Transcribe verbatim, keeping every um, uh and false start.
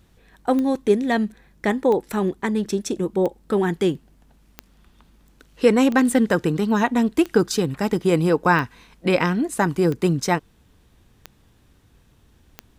Ông Ngô Tiến Lâm, cán bộ Phòng An ninh Chính trị Nội bộ, Công an tỉnh. Hiện nay, Ban Dân tộc tỉnh Thanh Hóa đang tích cực triển khai thực hiện hiệu quả đề án giảm thiểu tình trạng